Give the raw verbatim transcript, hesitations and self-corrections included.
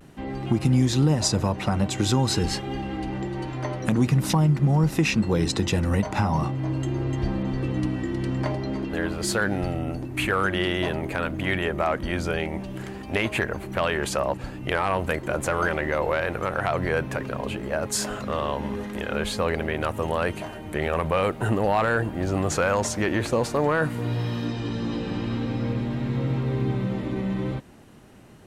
we can use less of our planet's resources, and we can find more efficient ways to generate power. There's a certain purity and kind of beauty about using nature to propel yourself. You know, I don't think that's ever going to go away, no matter how good technology gets. Um, you know, there's still going to be nothing like being on a boat in the water, using the sails to get yourself somewhere.